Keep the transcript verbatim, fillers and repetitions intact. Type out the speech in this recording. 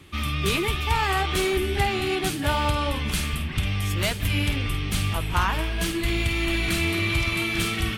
In a cabin made of logs, slept in a pile of leaves.